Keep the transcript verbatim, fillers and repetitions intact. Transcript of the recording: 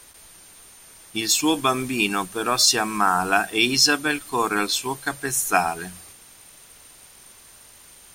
Il suo bambino però si ammala e Isabel corre al suo capezzale.